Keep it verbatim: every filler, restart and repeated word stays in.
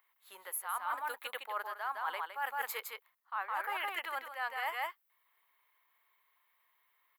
இந்த சாமான தூக்கிட்டு போறதுதான் மலைப்பா இருந்துச்சு. அழகா எடுத்துட்டு வந்துட்டாங்க.